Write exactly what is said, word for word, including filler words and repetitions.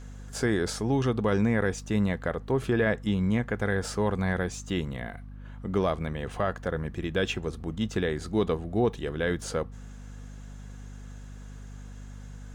служат больные растения картофеля и некоторые сорные растения. Главными факторами передачи возбудителя из года в год являются